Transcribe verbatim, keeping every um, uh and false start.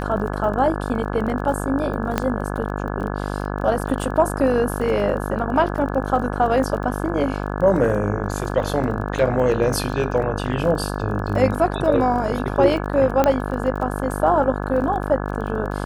contrat de travail qui n'était même pas signé. Imagine, est-ce que tu, voilà, est-ce que tu penses que c'est, c'est normal qu'un contrat de travail ne soit pas signé? Non, mais cette personne, clairement, elle a insulté ton intelligence. De, de Exactement. Et il croyait que voilà, il faisait passer ça, alors que non, en fait, je,